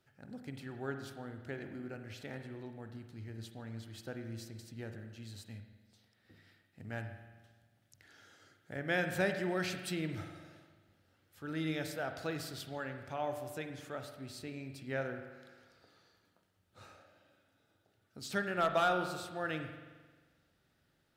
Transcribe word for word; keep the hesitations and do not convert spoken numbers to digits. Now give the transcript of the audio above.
And look into your word this morning. We pray that we would understand you a little more deeply here this morning as we study these things together. In Jesus' name, amen. Amen. Thank you, worship team, for leading us to that place this morning. Powerful things for us to be singing together. Let's turn in our Bibles this morning